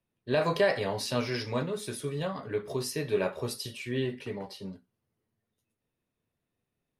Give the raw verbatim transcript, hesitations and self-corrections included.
L'avocat et ancien juge Moineau se souvient le procès de la prostituée Clémentine.